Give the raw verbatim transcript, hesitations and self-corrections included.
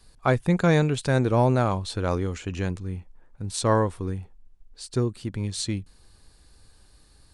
"I think I understand it all now," said Alyosha gently and sorrowfully, still keeping his seat.